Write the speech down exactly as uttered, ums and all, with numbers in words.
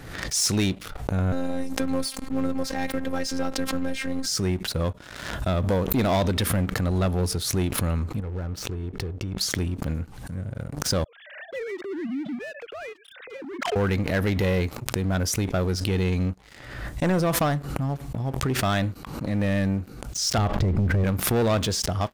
sleep. Uh, the most one of the most accurate devices out there for measuring sleep. So, uh, both you know all the different kind of levels of sleep, from you know R E M sleep to deep sleep, and uh, so. Recording every day the amount of sleep I was getting, and it was all fine, all all pretty fine. And then stopped taking kratom, full on just stopped.